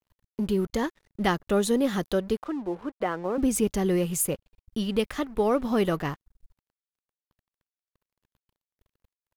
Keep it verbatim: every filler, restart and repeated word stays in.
দেউতা, ডাক্তৰজনে হাতত দেখোন বহুত ডাঙৰ বেজী এটা লৈ আহিছে। ই দেখাত বৰ ভয়লগা।